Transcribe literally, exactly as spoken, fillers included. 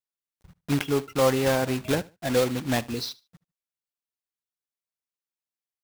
include Claudia Riegler and Olympic medalists.